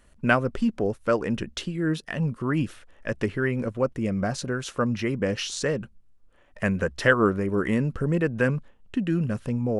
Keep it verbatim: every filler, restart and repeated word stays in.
Now the people fell into tears and grief at the hearing of what the ambassadors from Jabesh said, and the terror they were in permitted them to do nothing more.